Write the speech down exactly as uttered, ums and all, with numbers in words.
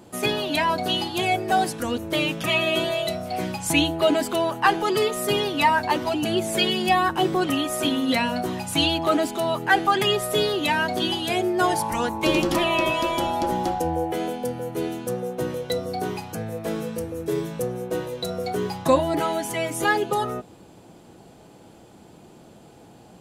Si alguien nos protege. Si conozco al policía, al policía, al policía. Si conozco al policía, quien nos protege. ¿Conoces al bombero?